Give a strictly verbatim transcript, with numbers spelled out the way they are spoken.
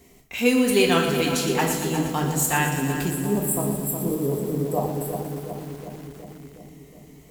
Who was Leonardo da Vinci as you understand him? Because